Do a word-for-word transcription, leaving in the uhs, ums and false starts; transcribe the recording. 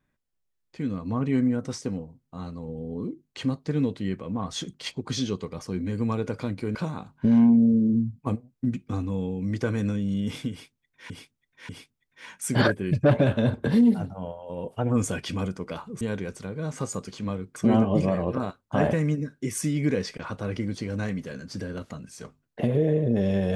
っていうのは周りを見渡しても、あの、決まってるのといえば、まあ、し帰国子女とかそういう恵まれた環境か、うーん。まあ、みあの、見た目のいい優れてる人が、あの、アナウンサー決まるとか、そういうある奴らがさっさと決まる、そういうの以なるほど、なるほど。外は、大はい。体みんな エスイー ぐらいしか働き口がないみたいな時代だったんですよ。ええ